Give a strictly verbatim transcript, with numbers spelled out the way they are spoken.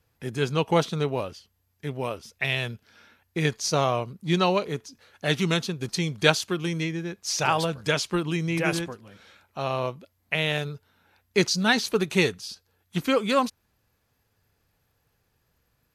It, there's no question it was. It was. And it's, um, you know what? It's, as you mentioned, the team desperately needed it. Salah Desperate. desperately needed desperately. it. Uh, and it's nice for the kids. You feel, you know what I'm